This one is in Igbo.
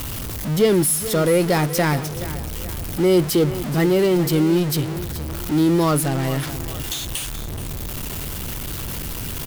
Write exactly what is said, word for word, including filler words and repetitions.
James chọrọ ịga Chad na-eche banyere njem ije n'ime ọzara ya.